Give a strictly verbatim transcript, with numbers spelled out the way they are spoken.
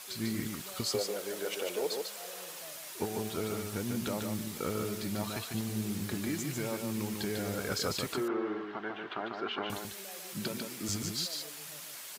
die kriegst das an der Stelle los. Und äh, wenn dann äh, die Nachrichten gelesen werden und der erste Artikel Financial Times erscheint, dann sind